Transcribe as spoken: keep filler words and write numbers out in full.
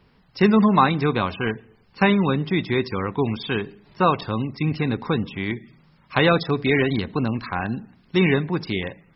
前总统马英九表示，蔡英文拒绝九二共识，造成今天的困局，还要求别人也不能谈，令人不解。